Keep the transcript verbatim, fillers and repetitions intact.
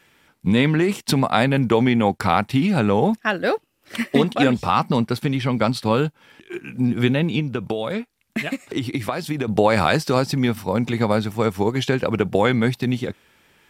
Nämlich zum einen Domino Kati, hallo. Hallo. Und ihren Partner, und das finde ich schon ganz toll, wir nennen ihn The Boy. Ja. Ich, ich weiß, wie The Boy heißt, du hast ihn mir freundlicherweise vorher vorgestellt, aber The Boy möchte nicht